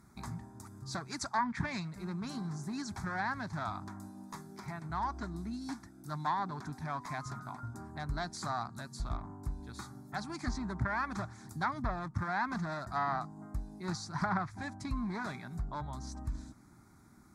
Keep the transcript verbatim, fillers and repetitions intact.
So it's untrained. It means these parameters cannot lead the model to tell cats and dogs. And let's uh, let's uh, just, as we can see, the parameter number of parameter uh, is fifteen million almost.